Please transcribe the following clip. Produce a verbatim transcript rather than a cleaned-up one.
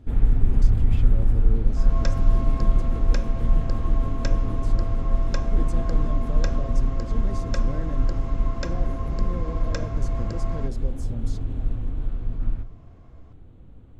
Execution of the rules. It's like on the firefights and it's nice and learning. You know, you know, I like this cut. This cut has got some